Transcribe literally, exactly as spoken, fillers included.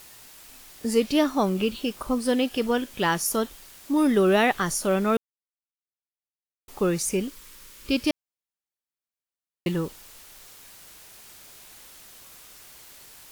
যেতিয়া সংগীত শিক্ষকজনে কেৱল ক্লাছত মোৰ ল'ৰাৰ আচৰণৰ কৰিছিল তেতিয়া